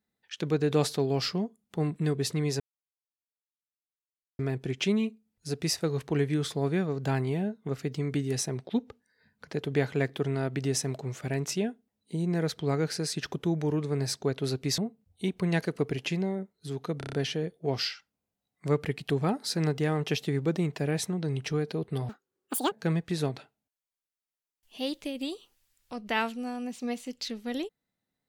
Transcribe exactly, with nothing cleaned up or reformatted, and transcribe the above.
ще бъде доста лошо по необясними за мен причини. Записвах в полеви условия в Дания в един би ди ес ем клуб, където бях лектор на би ди ес ем конференция и не разполагах с всичкото оборудване, с което записвам, и по някаква причина звука беше лош. Въпреки това, се надявам, че ще ви бъде интересно да ни чуете отново. А сега? Към епизода. Хей, Теди! Отдавна не сме се чували.